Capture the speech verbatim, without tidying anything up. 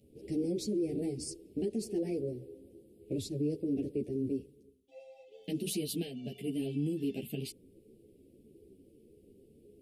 que no en sabia res. Va tastar l'aigua, però s'havia convertit en vi. Entusiasmat va cridar al nuvi per felicitar.